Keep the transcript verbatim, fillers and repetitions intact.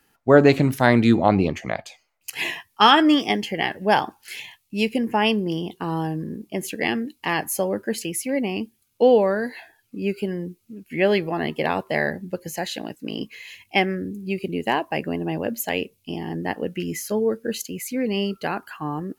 where they can find you on the internet. On the internet, well, you can find me on Instagram at Soulworker Stacey Renee, or you can really want to get out there, book a session with me. And you can do that by going to my website, and that would be soul worker stacey renee dot com.